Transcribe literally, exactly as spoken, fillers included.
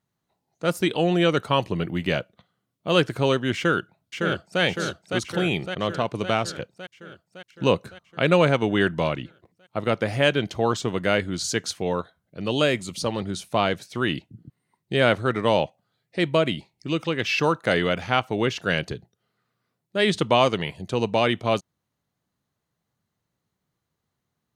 That's the only other compliment we get. I like the color of your shirt. Sure, thanks. Sure, it was clean and on top of the basket. Look, I know I have a weird body. I've got the head and torso of a guy who's six foot four and the legs of someone who's five foot three. Yeah, I've heard it all. Hey, buddy, you look like a short guy who had half a wish granted. That used to bother me until the body positive